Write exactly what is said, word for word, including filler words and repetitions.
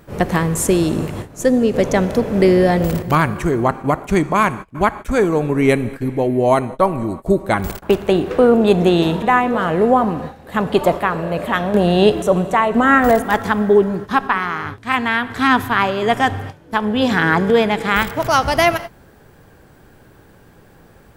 ประธานสี่ซึ่งมีประจำทุกเดือนบ้านช่วยวัดวัดช่วยบ้านวัดช่วยโรงเรียนคือบวรต้องอยู่คู่กันปิติปลื้มยินดีได้มาร่วมทำกิจกรรมในครั้งนี้สมใจมากเลยมาทำบุญผ้าป่าค่าน้ำค่าไฟแล้วก็ทำวิหารด้วยนะคะพวกเราก็ได้